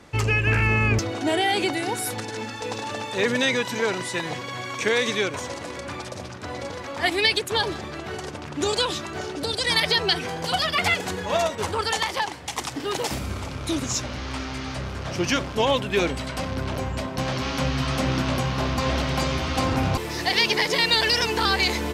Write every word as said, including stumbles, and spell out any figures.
Nereye gidiyoruz? Evine götürüyorum seni. Köye gidiyoruz. Evime gitmem. Dur dur. Dur dur ineceğim ben. Dur dur dedim. Ne oldu? Dur dur ineceğim. Dur dur. Dur dur. Çocuk ne oldu diyorum. Eve gideceğim ölürüm Tarih.